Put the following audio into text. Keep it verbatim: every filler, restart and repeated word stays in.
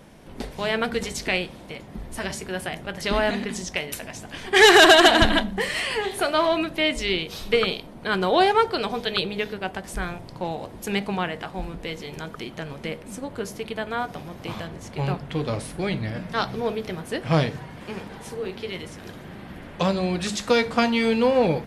大山区自治会で探してください。私大山区自治会で探したそのホームページであの大山区の本当に魅力がたくさんこう詰め込まれたホームページになっていたのですごく素敵だなと思っていたんですけど。本当だ、すごいね。あ、もう見てます？はい、うん、すごい綺麗ですよね。あの自治会加入の